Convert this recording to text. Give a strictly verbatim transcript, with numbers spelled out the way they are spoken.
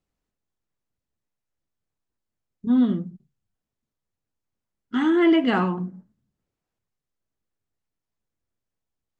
Hum. Ah, legal.